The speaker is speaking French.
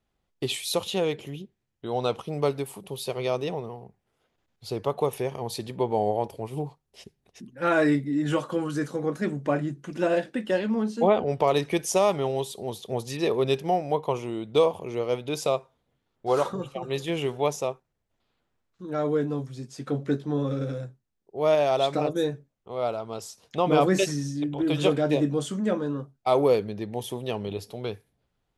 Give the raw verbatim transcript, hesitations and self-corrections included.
Et je suis sorti avec lui. Et on a pris une balle de foot, on s'est regardé, on, a- on savait pas quoi faire. Et on s'est dit, bon, bah, on rentre, on joue. Ah, et, et genre, quand vous vous êtes rencontrés, vous parliez de Poudlard R P carrément aussi? Ouais, on parlait que de ça, mais on, s- on s- on se disait, honnêtement, moi, quand je dors, je rêve de ça. Ou alors, quand je ferme les yeux, je vois ça. Ah ouais, non, vous étiez complètement euh, Ouais, à la masse. starbé. Ouais, à la masse. Non, Mais mais en vrai, après, c'est c'est- pour te vous en dire que gardez des c'était... bons souvenirs maintenant. Ah ouais, mais des bons souvenirs, mais laisse tomber.